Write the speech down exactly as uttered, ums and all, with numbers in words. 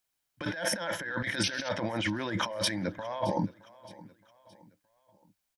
But that's not fair because they're not the ones really causing the problem.